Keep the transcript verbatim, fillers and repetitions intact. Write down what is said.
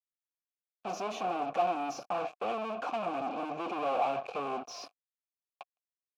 Positional guns are fairly common in video arcades.